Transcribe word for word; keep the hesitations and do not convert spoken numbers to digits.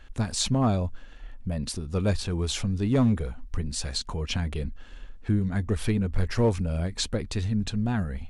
That smile meant that the letter was from the younger Princess Korchagin, whom Agrafena Petrovna expected him to marry.